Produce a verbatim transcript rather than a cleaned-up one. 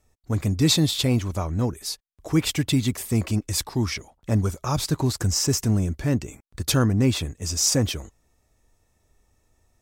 When conditions change without notice, quick strategic thinking is crucial. And with obstacles consistently impending, determination is essential.